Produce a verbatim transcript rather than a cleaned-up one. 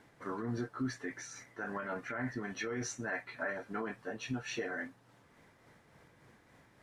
For room's acoustics, then when I'm trying to enjoy a snack I have no intention of sharing.